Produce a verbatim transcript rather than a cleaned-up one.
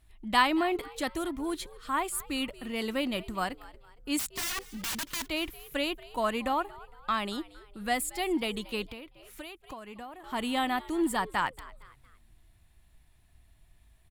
Diamond चतुर्भुज high speed railway network, eastern dedicated freight corridor आणि western dedicated freight corridor हरियाणातून जातात.